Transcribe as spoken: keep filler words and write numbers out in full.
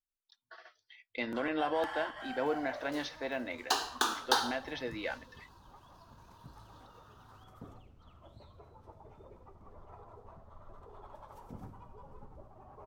En donen la volta i veuen una estranya esfera negra, d'uns dos metres de diàmetre.